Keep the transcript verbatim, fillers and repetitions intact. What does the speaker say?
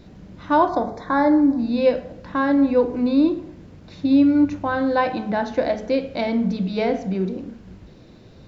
House of Tan Tan Yeok Nee Kim Chuan Light Industrial Estate and D B S Building